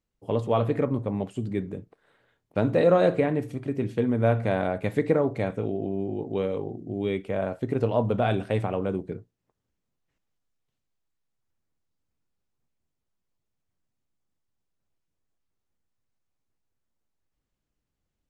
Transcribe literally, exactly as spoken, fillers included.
خلاص. وعلى فكره ابنه كان مبسوط جدا. فانت ايه رايك يعني في فكره الفيلم ده ك... كفكره وك... و... و... وكفكره الاب بقى اللي خايف على اولاده وكده؟